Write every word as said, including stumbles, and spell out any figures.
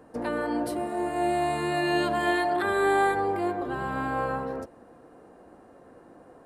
An Türen angebracht.